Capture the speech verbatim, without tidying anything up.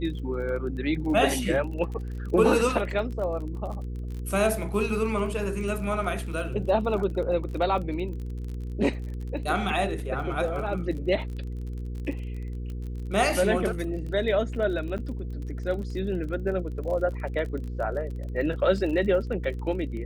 فينيسيوس ورودريجو وبيلينجهام كل دول خمسة وأربعة فاسمع كل دول ما لهمش ثلاثين لازمه وانا معيش مدرب. انت عارف انا كنت انا كنت بلعب بمين يا عم؟ عارف يا عم عارف بلعب بالضحك ماشي. انا كان بالنسبه لي اصلا لما انتوا كنتوا بتكسبوا السيزون اللي فات ده انا كنت بقعد اضحك كده كنت زعلان يعني لان خلاص النادي اصلا كان كوميدي.